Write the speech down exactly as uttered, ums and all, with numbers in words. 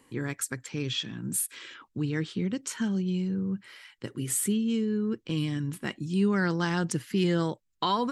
your expectations. We are here to tell you that we see you and that you are allowed to feel all